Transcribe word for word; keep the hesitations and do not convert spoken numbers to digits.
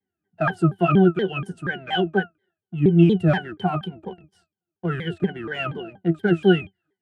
Have some fun with it once it's written out, but you need to have your talking points, or you're just going to be rambling, especially